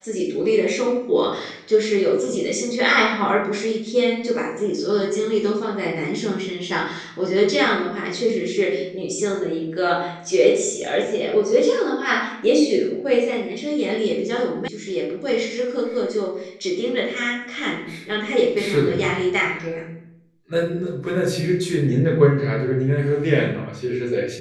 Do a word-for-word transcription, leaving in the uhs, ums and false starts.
自己独立的生活，就是有自己的兴趣爱好，而不是一天就把自己所有的精力都放在男生身上。我觉得这样的话确实是女性的一个崛起，而且我觉得这样的话，也许会在男生眼里也比较有魅就是也不会时时刻刻就只盯着他看，让他也非常的是的。压力大这样。那那不那其实据您的观察，就是您刚才说练啊，其实是在